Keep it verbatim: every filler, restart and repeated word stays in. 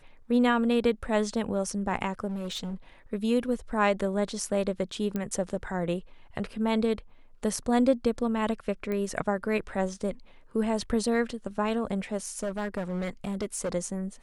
renominated President Wilson by acclamation, reviewed with pride the legislative achievements of the party, and commended the splendid diplomatic victories of our great President, who has preserved the vital interests of our government and its citizens